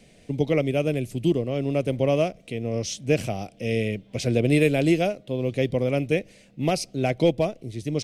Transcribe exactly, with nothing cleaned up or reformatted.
un poco la mirada en el futuro, ¿no? En una temporada que nos deja eh, pues el devenir en la Liga, todo lo que hay por delante, más la Copa, insistimos